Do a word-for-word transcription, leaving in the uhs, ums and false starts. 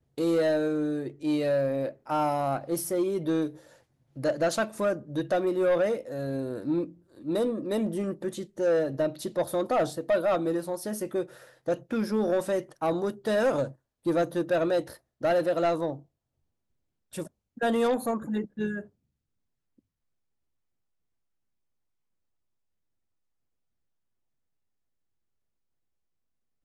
et, euh, et euh, à essayer de d'à chaque fois de t'améliorer, euh, m- même même d'une petite euh, d'un petit pourcentage, c'est pas grave, mais l'essentiel c'est que tu as toujours en fait un moteur qui va te permettre d'aller vers l'avant. Tu vois la nuance entre les deux?